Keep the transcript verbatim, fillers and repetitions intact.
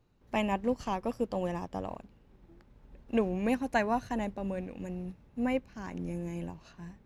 ไปนัดลูกค้าก็คือตรงเวลาตลอดหนูไม่เข้าใจว่าคะแนนประเมินหนูมันไม่ผ่านยังไงหรอคะ